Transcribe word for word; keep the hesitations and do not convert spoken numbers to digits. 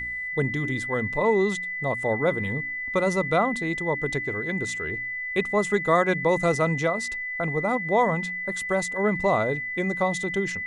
When duties were imposed, not for revenue, but as a bounty to a particular industry, it was regarded both as unjust and without warrant expressed or implied in the Constitution.